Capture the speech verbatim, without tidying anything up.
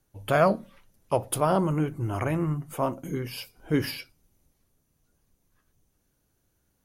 Hotel op twa minuten rinnen fan ús hús.